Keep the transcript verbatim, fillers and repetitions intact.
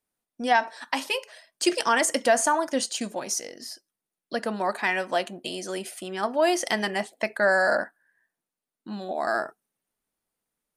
Yeah, I think, to be honest, it does sound like there's two voices. Like a more kind of like nasally female voice and then a thicker, more